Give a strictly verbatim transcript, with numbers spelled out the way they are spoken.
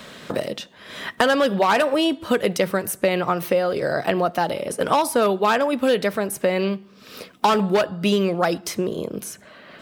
garbage. And I'm like, why don't we put a different spin on failure and what that is? And also, why don't we put a different spin on what being right means?